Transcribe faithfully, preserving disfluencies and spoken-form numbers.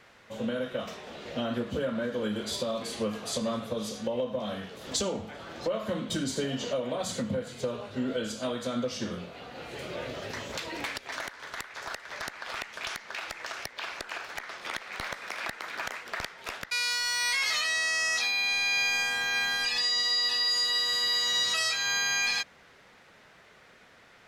America, and he'll play a medley that starts with Samantha's Lullaby. So, welcome to the stage our last competitor, who is Alexander Sheeran.